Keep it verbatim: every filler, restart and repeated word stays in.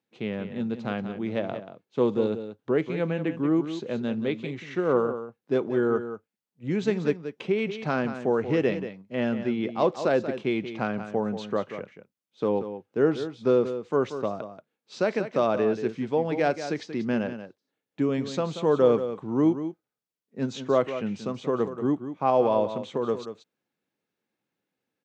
can in the time that we have. So the breaking them into groups and then making sure that we're using the cage time for hitting and the outside the cage time for instruction. So there's the first thought. Second thought is, if you've only got sixty minutes, doing some sort of group instruction, some sort of group powwow, some sort of